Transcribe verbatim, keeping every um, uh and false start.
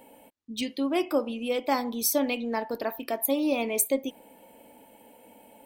Youtubeko bideoetan gizonek narkotrafikatzaileen estetika erakusten dute.